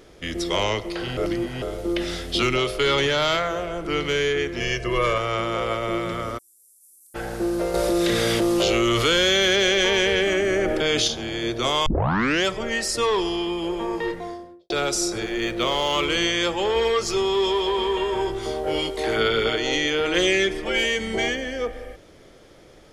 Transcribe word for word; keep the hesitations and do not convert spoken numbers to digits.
Tranquille, je ne fais rien de mes dix doigts. Je vais pêcher dans les ruisseaux, chasser dans les roseaux, ou cueillir les fruits mûrs